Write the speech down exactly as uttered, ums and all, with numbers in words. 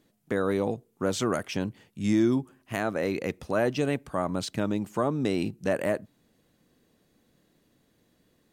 burial, resurrection. You have a, a pledge and a promise coming from me that at